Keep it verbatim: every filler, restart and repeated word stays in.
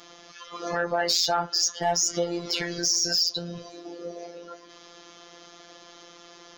whereby shocks cascade through the system.